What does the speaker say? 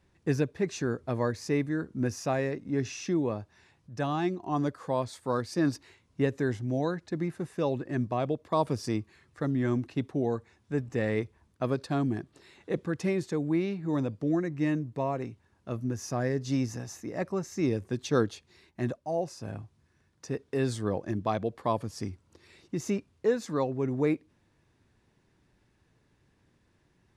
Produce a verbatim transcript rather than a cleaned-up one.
is a picture of our Savior, Messiah, Yeshua, dying on the cross for our sins. Yet there's more to be fulfilled in Bible prophecy from Yom Kippur, the Day of Atonement. It pertains to we who are in the born-again body of Messiah Jesus, the ecclesia, the church, and also to Israel in Bible prophecy. You see, Israel would wait